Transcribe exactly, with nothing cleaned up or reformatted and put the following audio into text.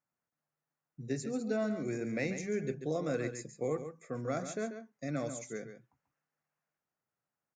This was done with major diplomatic support from Russia and Austria.